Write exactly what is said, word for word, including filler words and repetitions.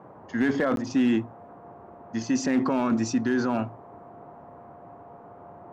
tu veux faire d'ici, d'ici cinq ans, d'ici deux ans?